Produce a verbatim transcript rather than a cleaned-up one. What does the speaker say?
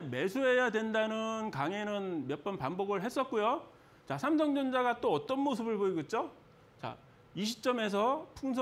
매수해야 된다는 강의는 몇 번 반복을 했었고요. 자, 삼성전자가 또 어떤 모습을 보이고 있죠? 자, 이 시점에서 풍선